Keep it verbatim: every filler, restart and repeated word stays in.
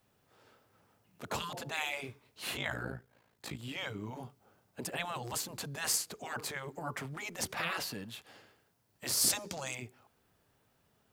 The call today here to you and to anyone who will listen to this or to, or to read this passage is simply